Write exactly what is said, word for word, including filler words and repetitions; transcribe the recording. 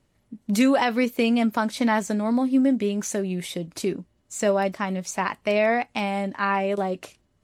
do everything and function as a normal human being, so you should too. So I kind of sat there and I like